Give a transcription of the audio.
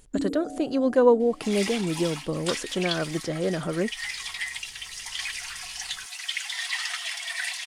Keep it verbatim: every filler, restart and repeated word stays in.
But I don't think you will go a-walking again with your beau at such an hour of the day in a hurry.